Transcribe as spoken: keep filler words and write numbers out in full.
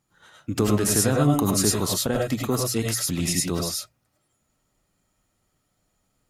donde se daban consejos prácticos explícitos.